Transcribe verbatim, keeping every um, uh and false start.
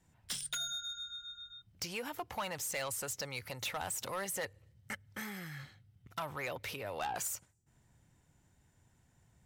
Do you have a point of sale system you can trust, or is it a real P O S?